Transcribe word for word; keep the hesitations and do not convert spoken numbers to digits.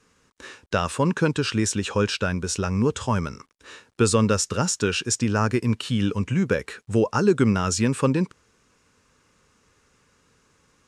Davon könnte Schleswig-Holstein bislang nur träumen. Besonders drastisch ist die Lage in Kiel und Lübeck, wo alle Gymnasien von den